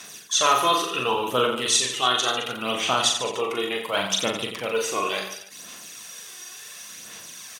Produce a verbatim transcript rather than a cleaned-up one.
Safodd Lw fel ymgeisir plaid annibynnol llais pobl Blaenau Gwent gan gipio'r etholaeth.